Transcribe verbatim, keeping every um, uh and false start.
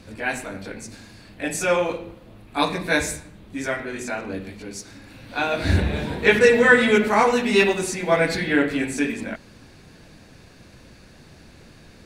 gas lanterns. And so, I'll confess, these aren't really satellite pictures. Um, if they were, you would probably be able to see one or two European cities now.